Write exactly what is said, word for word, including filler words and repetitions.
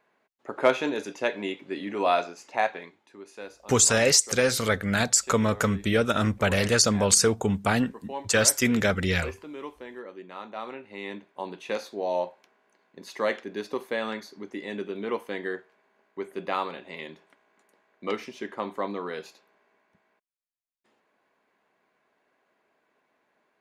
Percussion is a technique that utilizes tapping to assess. Posseeix tres regnats com a campió en parelles amb el seu company Justin Gabriel. Place the middle finger of the non-dominant hand on the chest wall and strike the distal phalanx with the end of the middle finger with the dominant hand. Motion should come from the wrist.